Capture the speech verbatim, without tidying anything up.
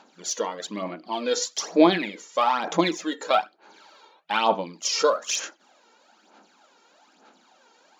the strongest moment on this twenty-five, twenty-three cut album, Church.